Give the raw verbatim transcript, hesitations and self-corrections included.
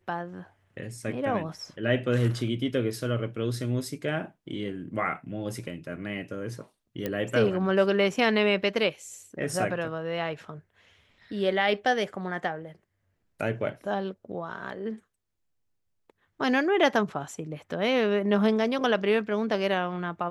iPad. Mira Exactamente. vos. El iPod es el chiquitito que solo reproduce música y el, bueno, música, internet, todo eso. Y el iPad, Sí, como bueno, lo que le decían M P tres, o sea, pero exacto, de iPhone. Y el iPad es como una tablet, tal cual. tal cual. Bueno, no era tan fácil esto, ¿eh? Nos engañó con la primera pregunta que era una